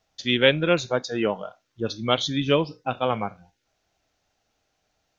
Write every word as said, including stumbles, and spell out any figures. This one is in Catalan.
Els divendres vaig a ioga i els dimarts i dijous a ca la Marga.